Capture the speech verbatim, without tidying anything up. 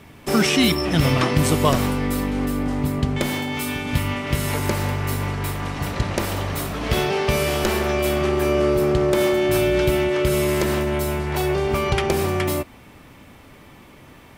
for sheep in the mountains above.